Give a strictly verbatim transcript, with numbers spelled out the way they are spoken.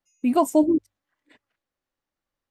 이거 소